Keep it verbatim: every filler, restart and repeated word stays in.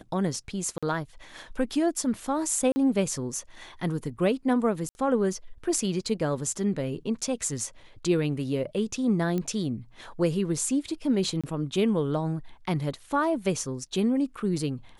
honest, peaceful life, procured some fast-sailing vessels, and with a great number of his followers proceeded to Galveston Bay in Texas during the year eighteen nineteen, where he received a commission from General Long and had five vessels generally cruising